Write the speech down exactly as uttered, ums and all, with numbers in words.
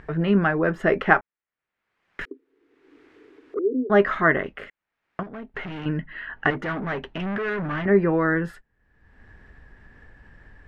I've named my website Cap. I like heartache. I don't like pain. I don't like anger. Mine or yours.